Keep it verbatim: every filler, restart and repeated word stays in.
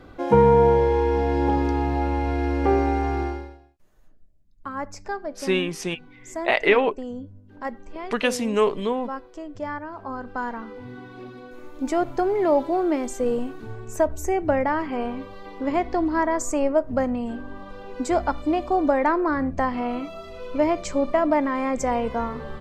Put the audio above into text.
आज का वचन sim, sim. É, eu... Porque assim, no... no... वाक्य ग्यारह और बारह, जो तुम लोगों में से सबसे बड़ा है वह तुम्हारा सेवक बने, जो अपने को बड़ा मानता है वह छोटा बनाया जाएगा।